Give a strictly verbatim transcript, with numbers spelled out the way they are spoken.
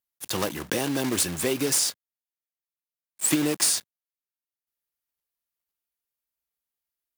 to let your band members in Vegas, Phoenix,